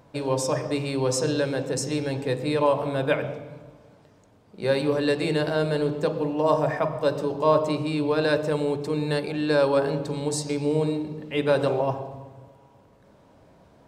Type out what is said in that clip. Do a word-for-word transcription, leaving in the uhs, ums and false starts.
وصحبه وسلم تسليما كثيرا. أما بعد، يا أيها الذين آمنوا اتقوا الله حق تقاته ولا تموتن إلا وأنتم مسلمون. عباد الله،